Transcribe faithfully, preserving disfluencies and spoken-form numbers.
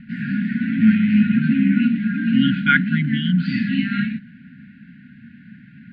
Little factory bulbs.